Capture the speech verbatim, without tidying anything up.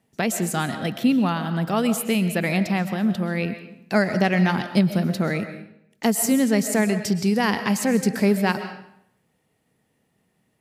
spices on it, like quinoa and like all these things that are anti-inflammatory or that are not inflammatory. As soon as I started to do that, I started to crave that